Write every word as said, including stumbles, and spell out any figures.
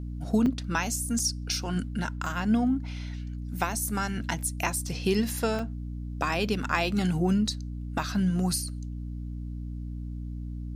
Hund meistens schon eine Ahnung, was man als Erste Hilfe bei dem eigenen Hund machen muss.